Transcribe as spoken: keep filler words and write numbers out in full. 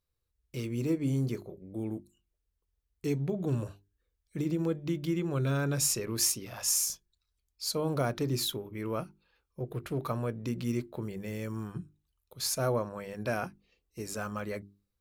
ebire bingi ku ggulu. Ebbugumu liri mu ddigiri munaana Celsius so ng'ate lisuubirwa okutuuka mu ddigiri kkumi n'emu ku ssaawa mwenda ez'amalya.